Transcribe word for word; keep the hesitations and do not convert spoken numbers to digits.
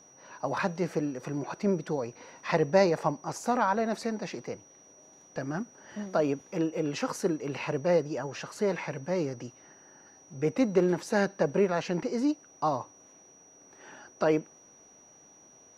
او حد في في المحيطين بتوعي حربايه فمأثره عليا نفسيا، ده شيء تاني. تمام؟ مم. طيب الشخص الحربايه دي او الشخصيه الحربايه دي بتدي لنفسها التبرير عشان تأذي؟ اه. طيب